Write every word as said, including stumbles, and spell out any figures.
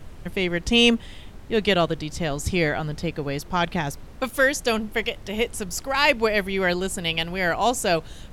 your favorite team. You'll get all the details here on the Takeaways podcast. But first, don't forget to hit subscribe wherever you are listening. And we are also